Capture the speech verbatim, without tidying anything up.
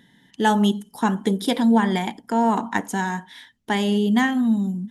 เรามีความตึงเครียดทั้งวันและก็อาจจะไปนั่ง